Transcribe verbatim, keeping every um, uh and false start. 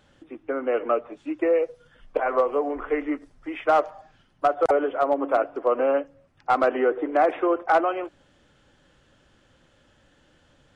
سیستم مغناطیسی که در واقع اون خیلی پیشرفت مسائلش، اما متاسفانه عملیاتی نشد. الان این